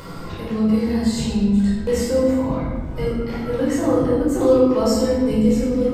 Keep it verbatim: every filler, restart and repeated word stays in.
Like, look, it has changed. It's still far. It, it looks a it looks a little closer. They did some like